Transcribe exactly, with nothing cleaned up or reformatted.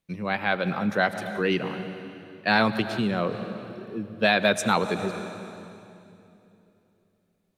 who I have an undrafted grade on. And I don't think, you know, that that's not within his